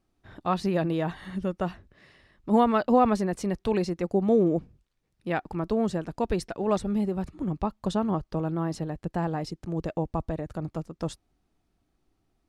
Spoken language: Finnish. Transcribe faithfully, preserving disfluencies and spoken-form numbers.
asiani ja tota, mä huoma- huomasin, että sinne tuli sitten joku muu. Ja kun mä tuun sieltä kopista ulos, mä mietin vaan, että mun on pakko sanoa tuolle naiselle, että täällä ei sitten muuten ole paperia, että kannattaa tuosta